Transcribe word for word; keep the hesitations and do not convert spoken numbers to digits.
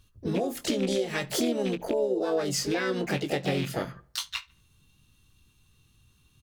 Mufti ndiye hakimu mkuu wa Waislamu katika taifa.